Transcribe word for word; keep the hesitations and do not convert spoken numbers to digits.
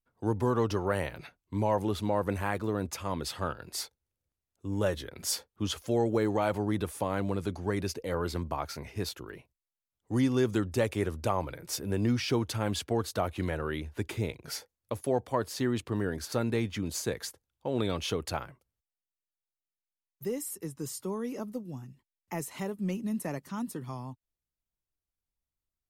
Roberto Duran, Marvelous Marvin Hagler, and Thomas Hearns. Legends, whose four-way rivalry defined one of the greatest eras in boxing history. Relive their decade of dominance in the new Showtime sports documentary, The Kings, a four-part series premiering Sunday, June sixth, only on Showtime. This is the story of the one. As head of maintenance at a concert hall,